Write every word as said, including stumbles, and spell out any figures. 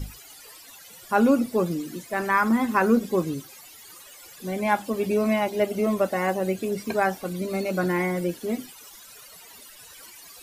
हलूद गोभी, इसका नाम है हलूद गोभी। मैंने आपको वीडियो में अगले वीडियो में बताया था, देखिए उसी बार सब्जी मैंने बनाया है। देखिए